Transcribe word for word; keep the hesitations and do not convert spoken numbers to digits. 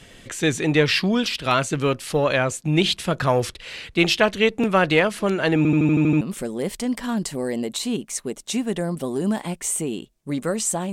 In der Schulstraße wird vorerst nicht verkauft. Den Stadträten war der von einem for lift and contour in the cheeks with Juvederm Voluma X C. Reverse